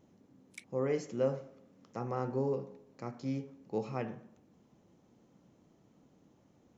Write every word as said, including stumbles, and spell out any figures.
Horace love Tamago Kake Gohan